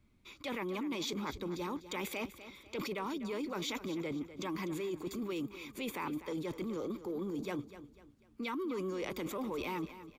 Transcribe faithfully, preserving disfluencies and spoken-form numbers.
cho rằng nhóm này sinh hoạt tôn giáo trái phép. Trong khi đó, giới quan sát nhận định rằng hành vi của chính quyền vi phạm tự do tín ngưỡng của người dân. Nhóm mười người ở thành phố Hội An